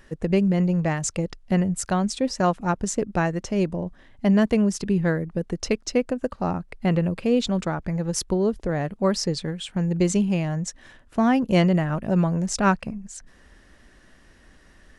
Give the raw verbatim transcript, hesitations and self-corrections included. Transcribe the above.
with the big mending basket and ensconced herself opposite by the table, and nothing was to be heard but the tick-tick of the clock and an occasional dropping of a spool of thread or scissors from the busy hands flying in and out among the stockings.